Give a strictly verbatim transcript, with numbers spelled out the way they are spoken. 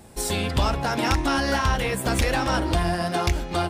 Sì, portami a ballare stasera Marlena.